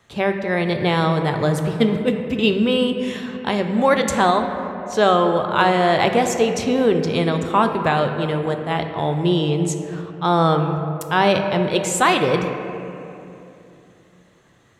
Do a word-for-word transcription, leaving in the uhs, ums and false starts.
character in it now, and that lesbian would be me. I have more to tell, so I, I guess stay tuned, and I'll talk about, you know, what that all means. Um, I am excited